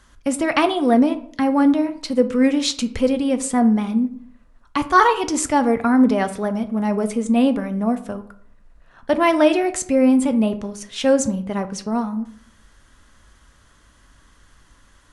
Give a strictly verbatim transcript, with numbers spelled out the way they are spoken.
Is there any limit, I wonder, to the brutish stupidity of some men? I thought I had discovered Armadale's limit when I was his neighbor in Norfolk, but my later experience at Naples shows me that I was wrong.